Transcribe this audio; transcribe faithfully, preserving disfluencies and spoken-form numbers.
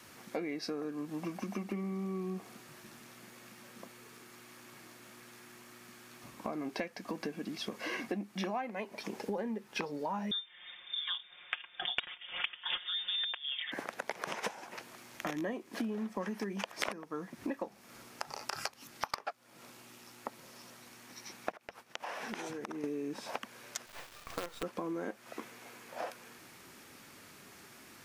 Okay, so oh no, technical difficulties. So then July nineteenth will end July. Our nineteen forty-three silver nickel. There is press up on that.